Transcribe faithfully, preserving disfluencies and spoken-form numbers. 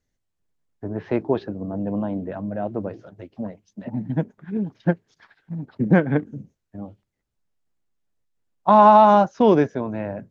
全然成功者でも何でもないんで、あんまりアドバイスはできないですね。ああ、そうですよね。